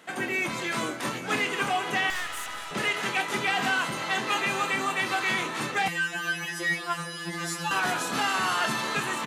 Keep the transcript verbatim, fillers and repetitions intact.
We need you. We need you to go dance. We need you to get together and boogie, woogie, woogie, boogie. Star, stars. This is